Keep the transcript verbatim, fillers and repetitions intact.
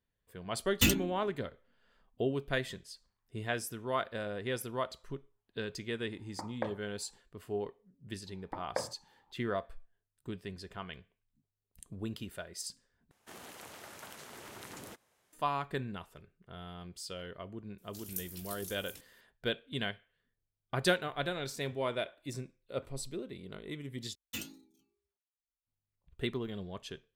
film. I spoke to him a while ago. All with patience. He has the right. Uh, he has the right to put uh, together his new universe before visiting the past. Cheer up, good things are coming. Winky face. Fucking nothing. Um, so I wouldn't. I wouldn't even worry about it. But you know, I don't know. I don't understand why that isn't a possibility. You know, even if you just people are going to watch it.